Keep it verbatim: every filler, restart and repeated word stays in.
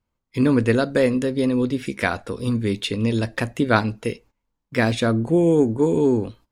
Il nome della band viene modificato invece nell'accattivante "Gaja Goo Goo".